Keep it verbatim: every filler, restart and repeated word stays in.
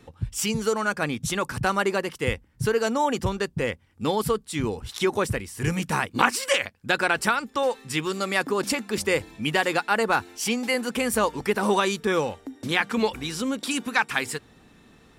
心臓の中に血の塊ができて、それが脳に飛んでって脳卒中を引き起こしたりするみたい。マジで？だからちゃんと自分の脈をチェックして、乱れがあれば心電図検査を受けた方がいいとよ。脈もリズムキープが大切。